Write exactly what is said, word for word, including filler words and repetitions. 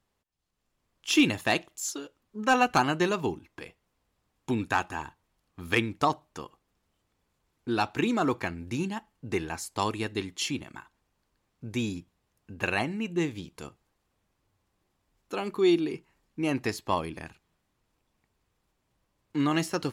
Cinefacts dalla Tana della Volpe, puntata ventotto. La prima locandina della storia del cinema di Dranny De Vito. Tranquilli, niente spoiler. Non è stato